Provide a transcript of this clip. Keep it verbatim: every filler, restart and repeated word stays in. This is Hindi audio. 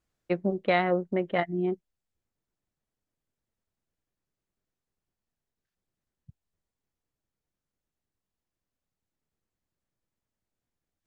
देखूं क्या है उसमें क्या नहीं है।